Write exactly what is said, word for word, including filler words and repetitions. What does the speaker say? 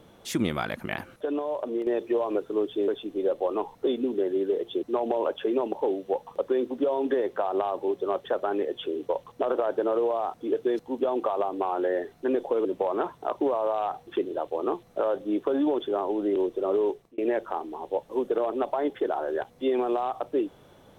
ရှုမြင်ပါလဲခင်ဗျာကျွန်တော်အမြင်နဲ့ပြောရမယ်ဆိုလို့ရှိရင်ရှိသေးတယ်ပေါ့နော်တိတ်နုနယ်လေးတဲ့အချိန် normal အချိန်တော့မဟုတ်ဘူးပေါ့အသွင်ကူးပြောင်းတဲ့ကာလကိုကျွန်တော်ဖြတ်သန်းတဲ့အချိန်ပေါ့နောက်တစ်ခါကျွန်တော်တို့ကဒီအသွင်ကူးပြောင်းကာလမှာလည်းနည်းနည်းခွဲပြီပေါ့နော်အခုကဖြစ်နေတာပေါ့နော်အဲ့တော့ဒီဖွဲ့စည်းပုံအခြေခံဥပဒေကိုကျွန်တော်တို့ပြင်တဲ့အခါမှာပေါ့အခုကျွန်တော်နှစ်ပိုင်းဖြစ်လာတယ်ဗျပြင်မလားအသိ